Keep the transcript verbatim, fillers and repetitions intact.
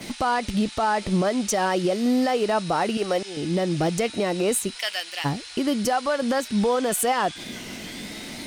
Pot ಗಿಪಾಟ್ ಮಂಚ ಎಲ್ಲ ಇರ ಬಾಡಿಗೆ ಮನಿ ನನ್ ಬಜೆಟ್ನ್ಯಾಗೆ ಸಿಕ್ಕದಂದ್ರ ಇದು ಜಬರ್ದಸ್ತ್ ಬೋನಸ್ಸೇ ಆತ್.